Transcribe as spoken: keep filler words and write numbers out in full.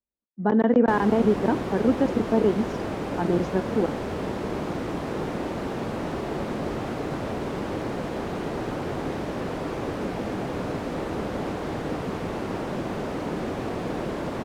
Van arribar a Amèrica per rutes diferents a més de cua.